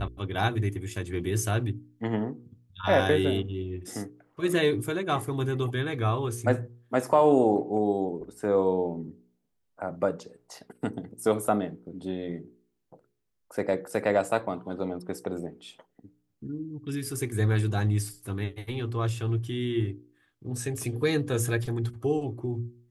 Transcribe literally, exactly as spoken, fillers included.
tava grávida e teve o chá de bebê, sabe? Uhum. É, pois é. Mas. Hum. Pois é, foi legal, foi um mantenedor bem legal, Mas, assim. mas qual o, o seu ah, budget? Seu orçamento de... Você quer, você quer gastar quanto, mais ou menos, com esse presente? Hum, Inclusive, se você quiser me ajudar nisso também, eu tô achando que uns cento e cinquenta será que é muito pouco?